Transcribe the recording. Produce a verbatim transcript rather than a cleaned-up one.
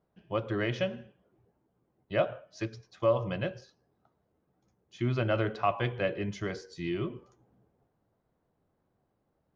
What duration? Yep, six to twelve minutes. Choose another topic that interests you.